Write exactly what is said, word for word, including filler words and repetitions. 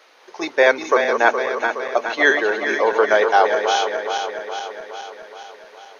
banned from the network appeared during the overnight hours.